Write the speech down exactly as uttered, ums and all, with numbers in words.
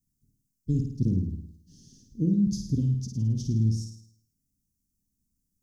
Petro. Und gerade anschliessend